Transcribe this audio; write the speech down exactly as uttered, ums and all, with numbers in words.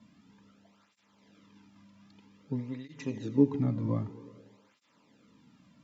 Увеличить звук на два.